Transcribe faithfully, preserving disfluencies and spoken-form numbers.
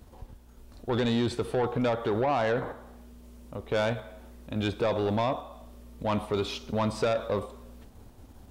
we're going to use the four conductor wire, okay, and just double them up. One for the sh one set of